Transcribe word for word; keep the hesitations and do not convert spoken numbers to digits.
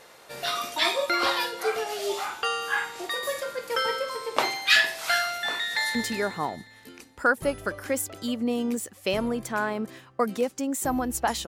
To your home. Perfect for crisp evenings, family time, or gifting someone special.